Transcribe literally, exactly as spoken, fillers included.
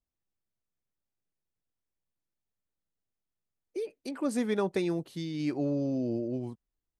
E, inclusive, não tem um que o, o